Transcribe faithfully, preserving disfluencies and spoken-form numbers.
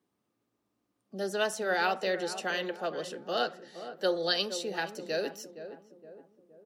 Those of us who are out there just trying to publish a book, the lengths you have to go to